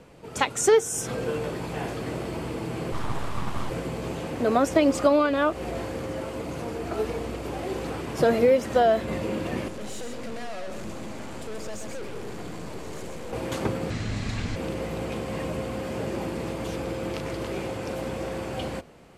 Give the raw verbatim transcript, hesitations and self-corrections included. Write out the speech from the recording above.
Texas. The Mustang's going out. So here's the